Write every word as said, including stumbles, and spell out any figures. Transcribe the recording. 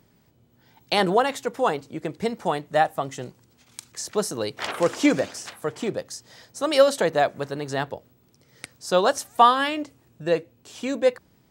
And one extra point, you can pinpoint that function explicitly for cubics, for cubics. So let me illustrate that with an example. So let's find the cubic